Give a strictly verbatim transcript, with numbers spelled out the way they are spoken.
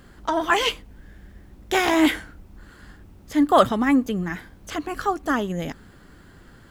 โอ๊ยแกฉันโกรธเขามากจริงๆนะฉันไม่เข้าใจเลยอะ